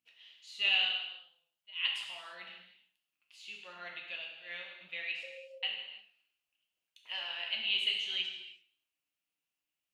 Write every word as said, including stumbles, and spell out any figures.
So that's hard, super hard to go through, very sad. Uh, and he essentially